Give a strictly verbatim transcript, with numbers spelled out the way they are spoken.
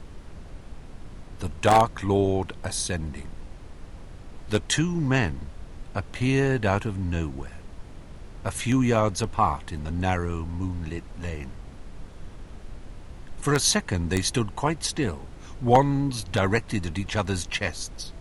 The Dark Lord ascending. The two men appeared out of nowhere, a few yards apart in the narrow moonlit lane. For a second they stood quite still, wands directed at each other's chests,